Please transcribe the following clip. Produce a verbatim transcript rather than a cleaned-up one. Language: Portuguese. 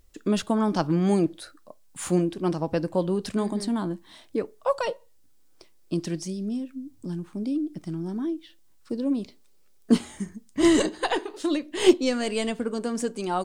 mas como não estava muito fundo, não estava ao pé do colo do útero, não uhum. aconteceu nada. E eu, ok. Introduzi mesmo, lá no fundinho, até não dá mais. Fui dormir. Filipe, e a Mariana perguntou-me se eu tinha